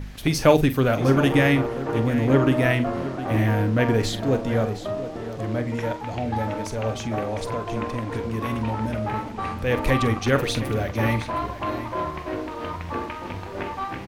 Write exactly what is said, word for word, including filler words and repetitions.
if he's healthy for that Liberty game, they win the Liberty game, and maybe they split the other. And maybe the, the home game against L S U, they lost thirteen ten, couldn't get any momentum. They have K J Jefferson for that game.